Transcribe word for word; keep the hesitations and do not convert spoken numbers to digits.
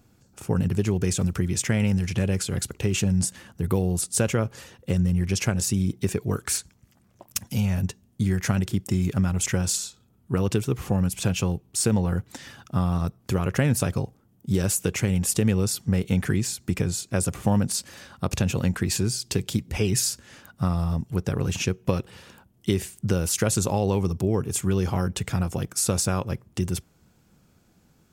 for an individual based on their previous training, their genetics, their expectations, their goals, et cetera. And then you're just trying to see if it works. And you're trying to keep the amount of stress relative to the performance potential similar uh, throughout a training cycle. Yes, the training stimulus may increase because as the performance uh, potential increases to keep pace um, with that relationship. But if the stress is all over the board, it's really hard to kind of like suss out, like, did this